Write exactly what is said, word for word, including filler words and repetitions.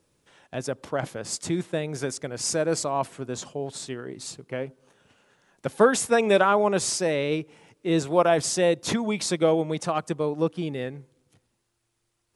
as a preface, two things that's going to set us off for this whole series, okay? The first thing that I want to say is what I've said two weeks ago when we talked about looking in.